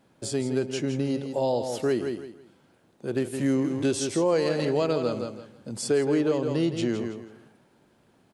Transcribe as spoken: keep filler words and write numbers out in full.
that you need all three. That if you destroy any one of them and say, we don't need you,